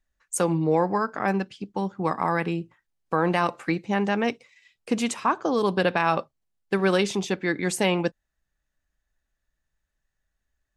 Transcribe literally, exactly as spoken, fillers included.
So more work on the people who are already burned out pre-pandemic. Could you talk a little bit about the relationship you're, you're saying with